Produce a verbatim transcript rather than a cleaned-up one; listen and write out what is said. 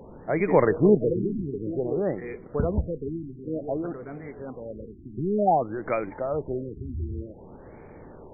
Hay que corregir, pero funciona bien. Eh, podamos pedir a los grandes que quedan para la región. No, cada vez que viene gente.